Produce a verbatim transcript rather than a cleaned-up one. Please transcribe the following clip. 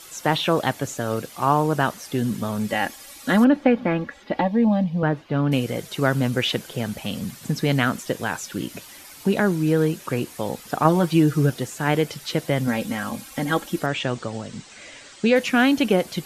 special episode all about student loan debt. I want to say thanks to everyone who has donated to our membership campaign since we announced it last week. We are really grateful to all of you who have decided to chip in right now and help keep our show going. We are trying to get to